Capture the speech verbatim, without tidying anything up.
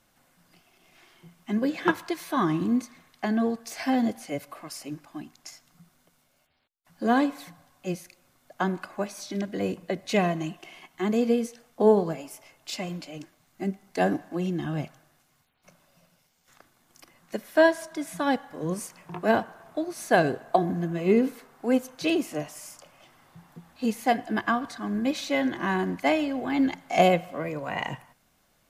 And we have to find an alternative crossing point. Life is unquestionably a journey, and it is always changing, and don't we know it? The first disciples were also on the move with Jesus. He sent them out on mission, and they went everywhere.